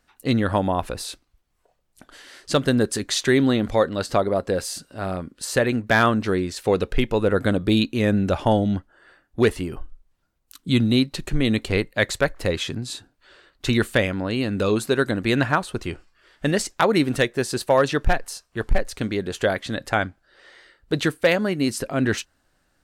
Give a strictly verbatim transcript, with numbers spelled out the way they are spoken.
in your home office. Something that's extremely important, let's talk about this, um, setting boundaries for the people that are going to be in the home with you. You need to communicate expectations to your family and those that are going to be in the house with you. And this, I would even take this as far as your pets. Your pets can be a distraction at times. But your family needs to understand